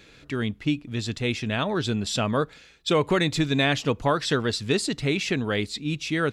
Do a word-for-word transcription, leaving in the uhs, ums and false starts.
during peak visitation hours in the summer. So according to the National Park Service, visitation rates each year